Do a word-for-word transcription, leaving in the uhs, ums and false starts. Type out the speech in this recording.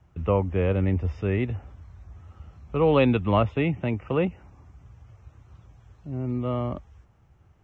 the dog dead and into seed. It all ended nicely, thankfully. And uh,